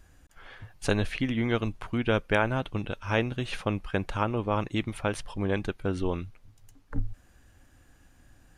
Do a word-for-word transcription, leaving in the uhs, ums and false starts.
Seine viel jüngeren Brüder Bernhard und Heinrich von Brentano waren ebenfalls prominente Personen.